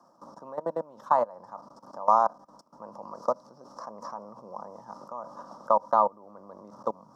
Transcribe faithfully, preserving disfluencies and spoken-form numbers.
คือไม่ไม่ได้มีไข้อะไรนะครับแต่ว่ามันผมมันก็รู้สึกคันๆหัวอย่างเงี้ยครับก็เกาๆดูมันเหมือนมีตุ่ม